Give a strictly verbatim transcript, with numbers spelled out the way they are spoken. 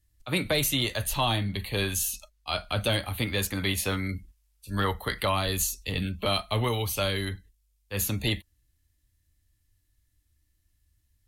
I think basically a time, because I, I don't. I think there's going to be some some real quick guys in, but I will also. There's some people.